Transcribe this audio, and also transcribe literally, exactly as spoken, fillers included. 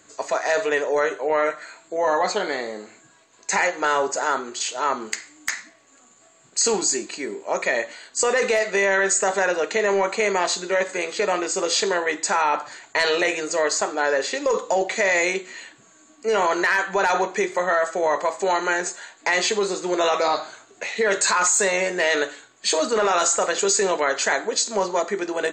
for Evelyn or or or what's her name? Tight Mouth um um Susie Q. Okay, so they get there and stuff like that. So Kenya Moore came out. She did her thing. She had on this little shimmery top and leggings or something like that. She looked okay. You know, not what I would pick for her for a performance. And she was just doing a lot of hair tossing and she was doing a lot of stuff and she was singing over a track, which is most what people do when they